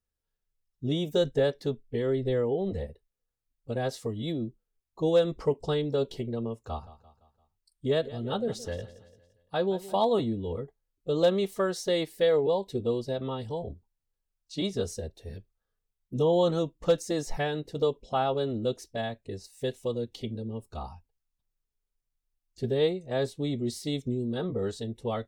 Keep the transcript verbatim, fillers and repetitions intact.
Leave the dead to bury their own dead. But as for you, go and proclaim the kingdom of God. Yet another said, I will follow you, Lord, but let me first say farewell to those at my home. Jesus said to him, No one who puts his hand to the plow and looks back is fit for the kingdom of God. Today, as we receive new members into our